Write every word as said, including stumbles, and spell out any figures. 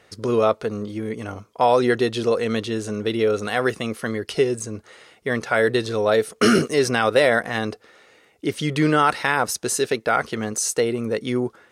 blew up and you, you know, all your digital images and videos and everything from your kids and your entire digital life is now there. And if you do not have specific documents stating that you